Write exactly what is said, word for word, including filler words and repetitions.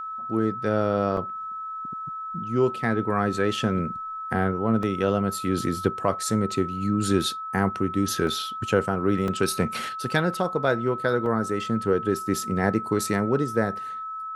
with uh, U O categorization, and one of the elements used is the proximity of users and producers, which I found really interesting. So can I talk about U O categorization to address this inadequacy, and what is that